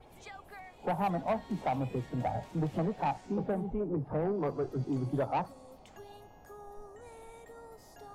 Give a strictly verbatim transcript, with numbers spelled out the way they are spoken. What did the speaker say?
så har man også de samme effekter der. Hvis man ikke har en sådan en tone, hvor I vil give dig ret,